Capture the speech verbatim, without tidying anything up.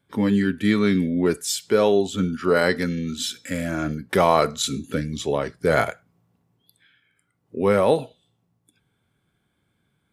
when you're dealing with spells and dragons and gods and things like that? Well,